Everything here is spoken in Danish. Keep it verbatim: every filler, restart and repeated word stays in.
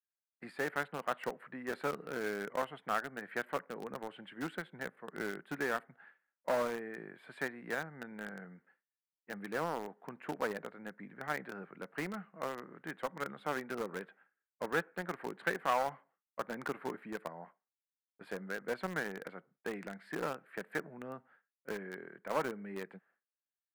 I sagde faktisk noget ret sjovt, fordi jeg sad øh, også og snakkede med Fiat-folkene under vores interviewsession her for, øh, tidligere i aften, og øh, så sagde de, ja, men øh, jamen, vi laver jo kun to varianter af den her bil. Vi har en, der hedder La Prima, og det er topmodellen, og så har vi en, der hedder Red. Og Red, den kan du få i tre farver, og den anden kan du få i fire farver. Så sagde jeg, hvad, hvad så med, altså, da I lancerede Fiat fem hundrede, øh, der var det jo med, at den